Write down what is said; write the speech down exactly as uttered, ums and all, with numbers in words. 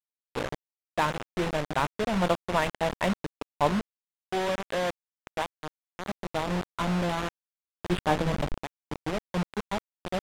Danke, vielen Dank dafür. Da haben wir doch schon mal einen kleinen Einblick bekommen. Und äh, dann an der Gestaltung und